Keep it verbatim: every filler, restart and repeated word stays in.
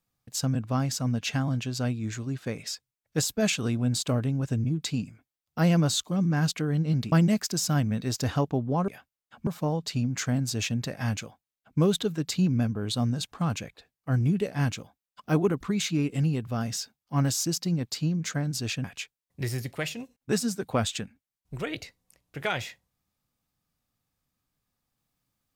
some advice on the challenges I usually face, especially when starting with a new team. I am a Scrum Master in India. My next assignment is to help a waterfall team transition to Agile. Most of the team members on this project are new to Agile. I would appreciate any advice on assisting a team transition. This is the question? This is the question. Great. Prakash,